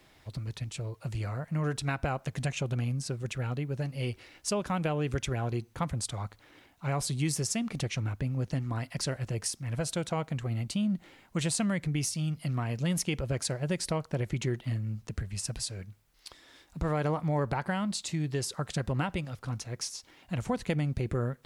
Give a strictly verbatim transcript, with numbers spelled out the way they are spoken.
and potential of V R in order to map out the contextual domains of virtual reality within a Silicon Valley virtual reality conference talk. I also used the same contextual mapping within my X R Ethics Manifesto talk in twenty nineteen, which a summary can be seen in my Landscape of X R Ethics talk that I featured in the previous episode. I'll provide a lot more background to this archetypal mapping of contexts in a forthcoming paper